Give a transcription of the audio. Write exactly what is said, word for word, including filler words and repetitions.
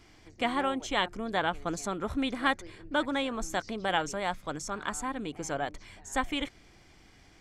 که هر آنچه اکنون در افغانستان رخ می‌دهد به گونه مستقیم بر اوضاع افغانستان اثر می‌گذارد. سفیر